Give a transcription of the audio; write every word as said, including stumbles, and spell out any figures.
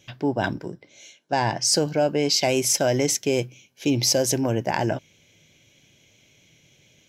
محبوبم بود و سهراب شهید ثالث که فیلمساز مورد علاقه.